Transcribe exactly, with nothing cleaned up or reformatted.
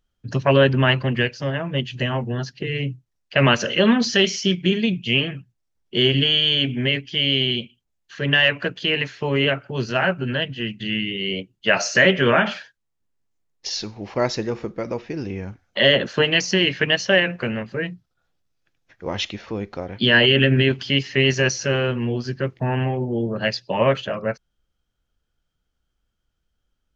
Tu falou aí do Michael Jackson, realmente tem algumas que, que é massa. Eu não sei se Billie Jean, ele meio que foi na época que ele foi acusado, né, de, de, de assédio, eu acho. Se foi assédio ou foi pedofilia? É, foi nesse, foi nessa época, não foi? Eu acho que foi, cara. E aí ele meio que fez essa música como resposta, algo assim.